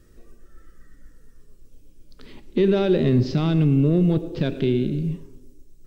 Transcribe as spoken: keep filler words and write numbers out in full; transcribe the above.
إذا الإنسان مو متقي